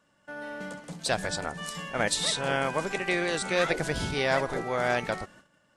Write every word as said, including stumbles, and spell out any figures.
Is that face or not? Alright, so what we're gonna do is go back over here where we were and got the